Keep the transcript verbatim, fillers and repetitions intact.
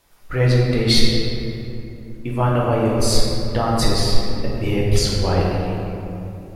Presentation: Ivana Wiles dances and behaves wildly.